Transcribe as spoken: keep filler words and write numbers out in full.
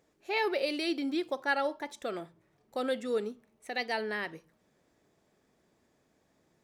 heewɓe e leydi ndi ko karaw kacitono kono joni Sénégal naaɓe